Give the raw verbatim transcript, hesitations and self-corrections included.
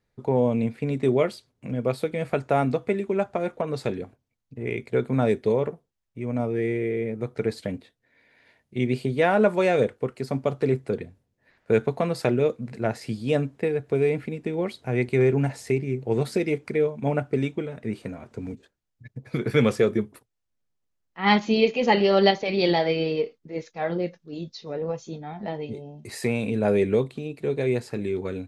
con Infinity Wars, me pasó que me faltaban dos películas para ver cuando salió. Eh, creo que una de Thor y una de Doctor Strange. Y dije, ya las voy a ver porque son parte de la historia. Pero después cuando salió la siguiente, después de Infinity Wars, había que ver una serie, o dos series creo, más unas películas. Y dije, no, esto es mucho. Es demasiado tiempo. Ah, sí, es que salió la serie, la de, de Scarlet Witch o algo así, ¿no? La Y, de... y sí, y la de Loki creo que había salido igual.